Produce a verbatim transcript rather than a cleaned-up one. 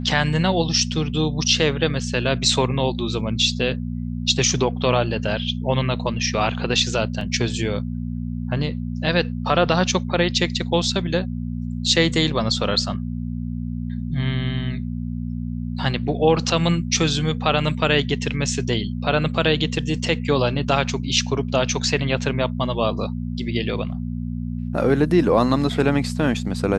kendine oluşturduğu bu çevre mesela bir sorun olduğu zaman işte işte şu doktor halleder, onunla konuşuyor, arkadaşı zaten çözüyor. Hani evet para daha çok parayı çekecek olsa bile şey değil bana sorarsan. Hmm, hani bu ortamın çözümü paranın paraya getirmesi değil. Paranın paraya getirdiği tek yol hani daha çok iş kurup daha çok senin yatırım yapmana bağlı gibi geliyor bana. Ha, öyle değil. O anlamda söylemek istememiştim mesela.